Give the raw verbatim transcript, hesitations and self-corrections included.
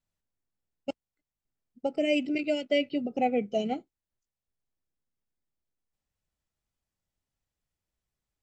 बकरा ईद में क्या होता है, क्यों बकरा कटता है ना?